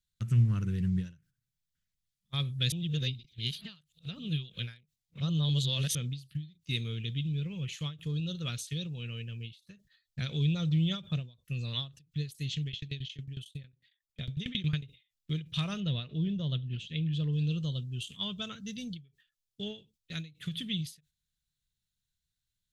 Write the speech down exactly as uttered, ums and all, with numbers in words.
hayatım vardı benim bir ara. Abi ben şimdi bir de yaşadan diyor önemli. Anlamda zorlaşmıyorum. Biz büyüdük diye mi öyle bilmiyorum ama şu anki oyunları da ben severim oyun oynamayı işte. Yani oyunlar dünya para baktığın zaman artık PlayStation beşe de erişebiliyorsun yani. Yani ne bileyim hani böyle paran da var. Oyun da alabiliyorsun. En güzel oyunları da alabiliyorsun. Ama ben dediğin gibi o yani kötü bilgisayar